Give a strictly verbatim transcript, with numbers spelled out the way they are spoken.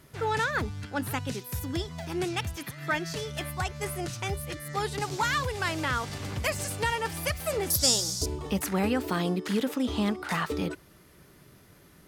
What's going on? One second it's sweet, and the next it's crunchy. It's like this intense explosion of wow in my mouth. There's just not enough sips in this thing. It's where you'll find beautifully handcrafted,